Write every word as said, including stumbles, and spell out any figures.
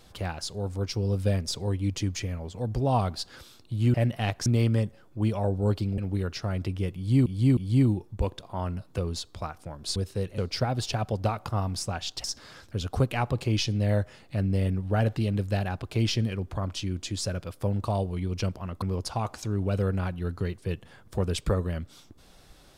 podcasts or virtual events or YouTube channels or blogs, you and X, name it, we are working and we are trying to get you, you, you booked on those platforms with it. So travis chappell dot com slash tips. There's a quick application there. And then right at the end of that application, it'll prompt you to set up a phone call where you'll jump on a, we'll talk through whether or not you're a great fit for this program.